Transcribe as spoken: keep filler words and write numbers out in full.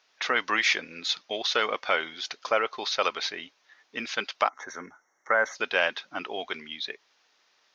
Trobriand also opposed clerical celibacy, infant baptism, prayers for the dead, and organ music.